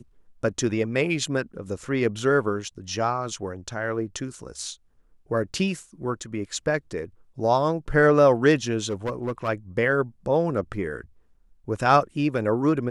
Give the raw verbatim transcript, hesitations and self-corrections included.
But to the amazement of the three observers, the jaws were entirely toothless. Where teeth were to be expected, long parallel ridges of what looked like bare bone appeared, without even a rudiment